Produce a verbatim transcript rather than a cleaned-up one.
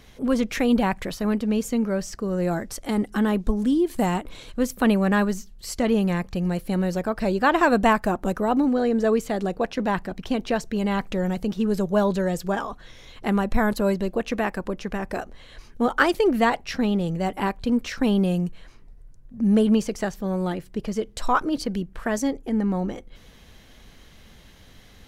was a trained actress. I went to Mason Gross School of the Arts. And, and I believe that, it was funny, when I was studying acting, my family was like, okay, you got to have a backup. Like Robin Williams always said, like, what's your backup? You can't just be an actor. And I think he was a welder as well. And my parents were always like, what's your backup? What's your backup? Well, I think that training, that acting training made me successful in life because it taught me to be present in the moment.